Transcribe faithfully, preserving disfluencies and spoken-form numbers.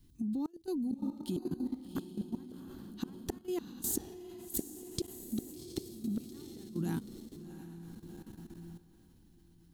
ᱵᱚᱞ ᱫᱚ ᱜᱩᱰ ᱜᱮᱭᱟ᱾ ᱦᱟᱨᱛᱟ ᱨᱮᱭᱟᱜ ᱥᱮᱯᱴᱤ ᱵᱮᱱᱟᱣ ᱡᱟᱹᱨᱩᱲᱟ᱾